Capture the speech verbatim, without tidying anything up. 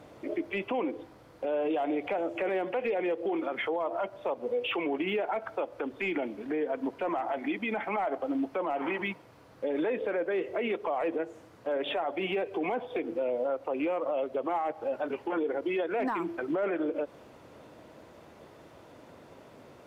في تونس يعني كان ينبغي أن يكون الحوار أكثر شمولية، أكثر تمثيلا للمجتمع الليبي. نحن نعرف أن المجتمع الليبي ليس لديه أي قاعدة شعبية تمثل تيار جماعة الإخوان الإرهابية، لكن نعم. المال